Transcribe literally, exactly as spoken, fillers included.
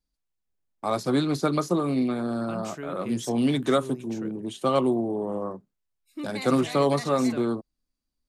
على سبيل المثال مثلا آه، Untrue is مصممين الجرافيك cruelly true. وبيشتغلوا آه، يعني كانوا بيشتغلوا مثلا Manchester ب-